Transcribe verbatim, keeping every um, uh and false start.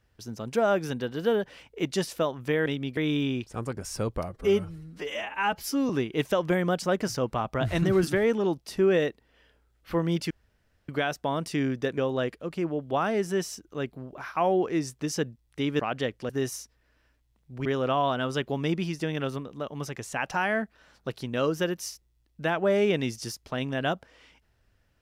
person's on drugs and da da da. It just felt very made me agree. Sounds like a soap opera. It absolutely. It felt very much like a soap opera, and there was very little to it for me to grasp onto that go like, okay, well, why is this like? How is this a David project like this? Real at all? And I was like, well, maybe he's doing it as almost like a satire, like he knows that it's that way, and he's just playing that up.